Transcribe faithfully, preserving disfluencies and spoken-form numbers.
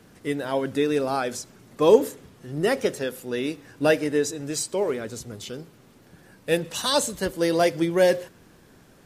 in our daily lives, both negatively, like it is in this story I just mentioned, and positively, like we read